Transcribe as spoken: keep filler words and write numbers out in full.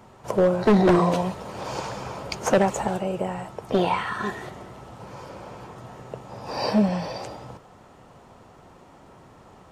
for. Mm-hmm. um, so that's how they got. Yeah. Hmm.